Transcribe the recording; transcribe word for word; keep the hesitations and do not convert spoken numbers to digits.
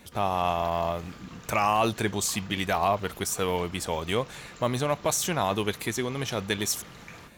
uh, tra altre possibilità per questo episodio, ma mi sono appassionato perché secondo me c'ha delle sf-